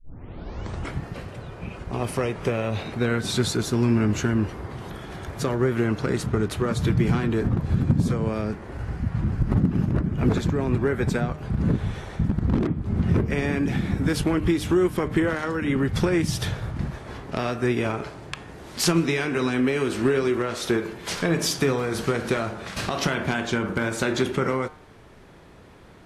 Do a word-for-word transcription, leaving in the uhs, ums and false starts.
Off right uh, there, it's just this aluminum trim. It's all riveted in place, but it's rusted behind it. So uh, I'm just drilling the rivets out. And this one-piece roof up here, I already replaced uh, the uh, some of the underlayment. It was really rusted, and it still is, but uh, I'll try to patch up best. I just put over